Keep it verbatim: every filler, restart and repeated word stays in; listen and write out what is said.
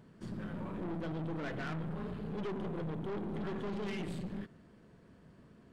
o doutor Delegado, o doutor Promotor e o doutor Juiz.